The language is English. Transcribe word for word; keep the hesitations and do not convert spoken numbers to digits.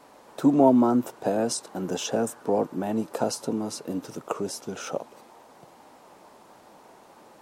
Two more months passed, and the shelf brought many customers into the crystal shop.